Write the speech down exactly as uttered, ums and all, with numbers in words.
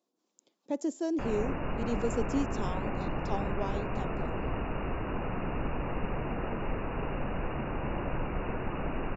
Paterson Hill, University Town and Tong Whye Temple.